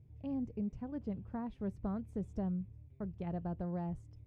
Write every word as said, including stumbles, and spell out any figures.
and intelligent crash response system. Forget about the rest.